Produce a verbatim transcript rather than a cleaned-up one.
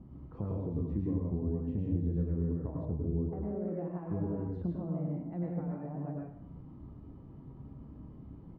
calls of the two by four, it changes it everywhere across the board. Everywhere that has a component, every product that has a